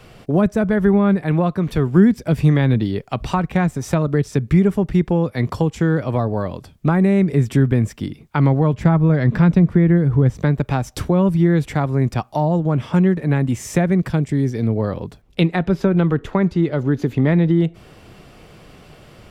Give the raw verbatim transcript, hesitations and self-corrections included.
What's up, everyone, and welcome to Roots of Humanity, a podcast that celebrates the beautiful people and culture of our world. My name is Drew Binsky. I'm a world traveler and content creator who has spent the past twelve years traveling to all one hundred ninety-seven countries in the world. In episode number twenty of Roots of Humanity,